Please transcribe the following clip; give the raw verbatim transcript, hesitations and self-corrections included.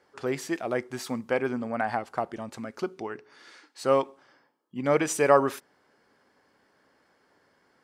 place it. I like this one better than the one I have copied onto my clipboard. So you notice that our